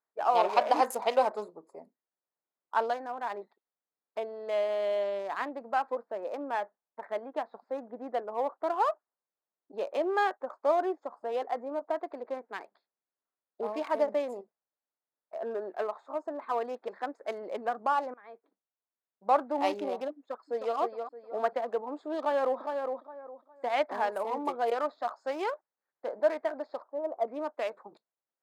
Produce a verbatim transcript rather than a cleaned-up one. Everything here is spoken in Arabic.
ي يعني آه، لو يا حد إم حظه حلو هتضبط يعني. الله ينور عليكِ. ال عندِك بقى فرصة يا إما تخلّيكِ على الشخصية الجديدة اللي هو اختارها، يا إما تختاري الشخصية القديمة بتاعتِك اللي كانت معاكِ. آه وفي حاجة فهمت. تاني، ال ال الأشخاص اللي حواليكِ الخمس ال الأربعة اللي معاكِ، برضه ممكن أيوه. ييجي لهم شخصيات وما تعجبهمش ويغيّروها، ساعتها آه لو هم فهمتِك. غيّروا الشخصية، تقدري تاخدي الشخصية القديمة بتاعتهم.